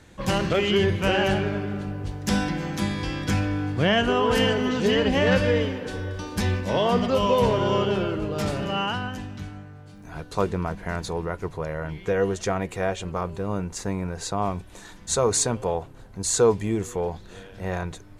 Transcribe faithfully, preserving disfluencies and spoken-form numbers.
Country fair, where the winds hit heavy on the borderline. I plugged in my parents' old record player, and there was Johnny Cash and Bob Dylan singing this song. So simple and so beautiful, and